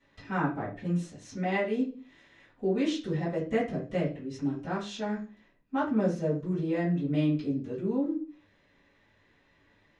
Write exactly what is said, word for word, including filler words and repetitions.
by Princess Mary, who wished to have a tête-à-tête with Natasha, Mademoiselle Bourienne remained in the room,